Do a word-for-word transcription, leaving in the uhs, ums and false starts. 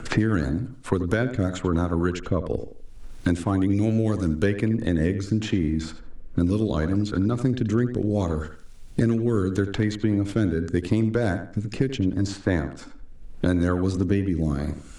Fearing, for the Badcocks were not a rich couple, and finding no more than bacon and eggs and cheese, and little items and nothing to drink but water. In a word, their taste being offended, they came back to the kitchen and stamped, and there was the baby lying.